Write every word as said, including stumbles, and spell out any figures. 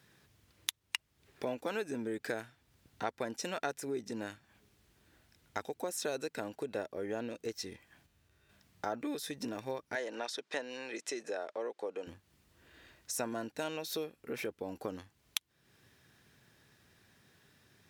Pɔnkɔ no dzi mbirika. Apɔnkye no atsew egyina. Akokɔsrade kanko da ɔwea no ekyir. Adoow nso gyina hɔ ayɛ n'aso pɛn retsie dza ɔrokɔ do no. Samantam no nso rehwɛ pɔnkɔ no.